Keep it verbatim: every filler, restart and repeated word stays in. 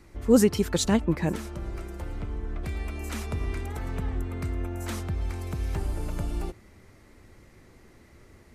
positiv gestalten können.